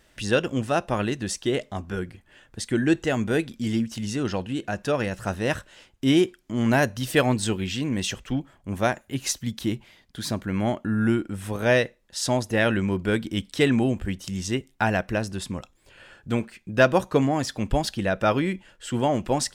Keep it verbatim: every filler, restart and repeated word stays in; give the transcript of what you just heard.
Épisode, on va parler de ce qu'est un bug. Parce que le terme bug, il est utilisé aujourd'hui à tort et à travers, et on a différentes origines, mais surtout, on va expliquer tout simplement le vrai sens derrière le mot bug et quel mot on peut utiliser à la place de ce mot-là. Donc d'abord, comment est-ce qu'on pense qu'il est apparu ? Souvent, on pense